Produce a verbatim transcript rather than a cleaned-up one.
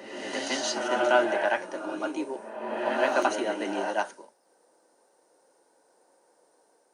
defensa central de carácter combativo, con gran capacidad de liderazgo.